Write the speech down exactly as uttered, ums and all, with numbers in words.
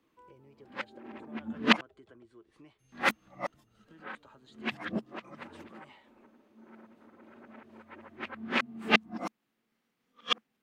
えー、抜いておきました。この中に溜まっていた水をですね、それではちょっと外してみましょうかね。